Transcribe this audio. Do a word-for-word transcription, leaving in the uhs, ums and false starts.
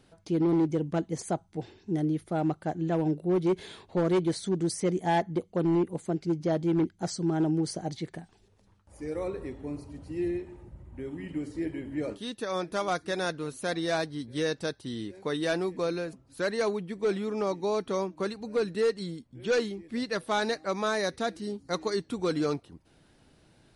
tenoni der balde sappo nani famaka lawangoje horejo suudu série A de onni o fantini jaade min Asumana Moussa Arjika. Ce rôle est constitué de huit dossiers de viol. Kite on tawa kena do sariyaji jeetati ko yanugol sariya wujjugol yurno goto ko libugol deedi joyi piide fa neddo maya tati e ko ittugol yonki.